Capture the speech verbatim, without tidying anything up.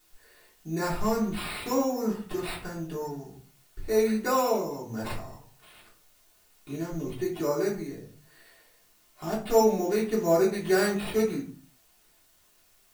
نهان صلح جستند و پیدا متاف. این هم نکته جالبیه. حتی اون موقعی که وارد جنگ شدی